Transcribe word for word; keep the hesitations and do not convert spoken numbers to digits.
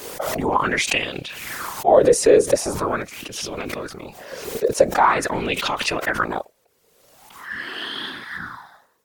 You won't understand. Or this is, this is the one, this is the one that blows me. It's a guys only cocktail Evernote.